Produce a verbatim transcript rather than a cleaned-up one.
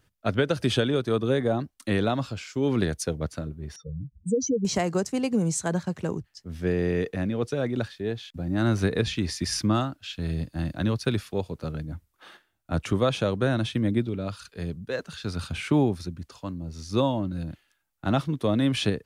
את בטח תשאלי אותי עוד רגע, למה חשוב לייצר בצל בישראל? זה שוב ישי גוטוויליג ממשרד החקלאות. ואני רוצה להגיד לך שיש בעניין הזה איזושהי סיסמה שאני רוצה לפרוח אותה רגע. התשובה שהרבה אנשים יגידו לך, בטח שזה חשוב, זה ביטחון מזון. אנחנו טוענים